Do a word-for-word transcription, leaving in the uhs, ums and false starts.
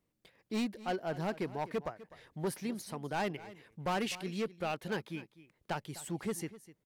ईद अल अधा के मौके पर मुस्लिम समुदाय ने बारिश के लिए प्रार्थना की ताकि सूखे से